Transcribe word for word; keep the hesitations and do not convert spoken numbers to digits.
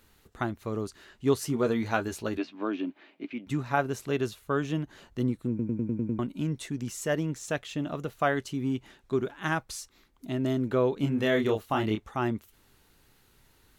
Prime Photos, you'll see whether you have this latest version. If you do have this latest version, then you can go into the settings section of the Fire T V, go to apps, and then go in there. You'll find a Prime